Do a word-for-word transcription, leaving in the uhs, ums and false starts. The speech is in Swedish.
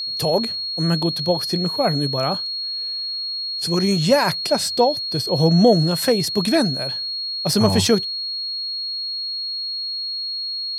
tag, om man går tillbaka till mig själv nu bara, så var det ju en jäkla status att ha många Facebook-vänner. Alltså man ja. försökte